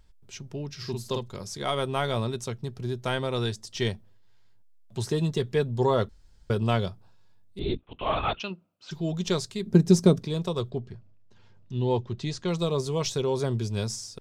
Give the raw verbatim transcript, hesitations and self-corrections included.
ще получиш отстъпка. Сега веднага, нали, цъкни преди таймера да изтече. Последните пет броя веднага. И по този начин психологически притискат клиента да купи. Но ако ти искаш да развиваш сериозен бизнес,